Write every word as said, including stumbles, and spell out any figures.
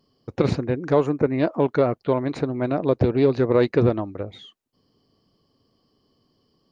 transcendent, Gauss entenia el que actualment s'anomena la teoria algebraica de nombres.